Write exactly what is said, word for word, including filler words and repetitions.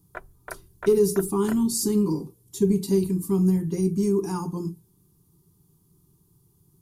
It is the final single to be taken from their debut album.